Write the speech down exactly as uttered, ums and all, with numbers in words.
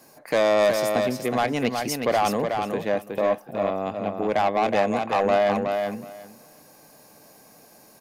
Tak se snažím primárně nečíst Koránu, protože to nabourává den, ale